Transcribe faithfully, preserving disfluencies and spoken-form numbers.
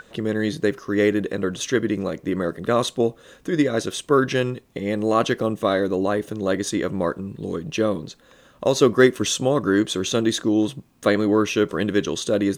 documentaries they've created and are distributing, like The American Gospel, Through the Eyes of Spurgeon, and Logic on Fire, The Life and Legacy of Martin Lloyd-Jones. Also great for small groups or Sunday schools, family worship, or individual study is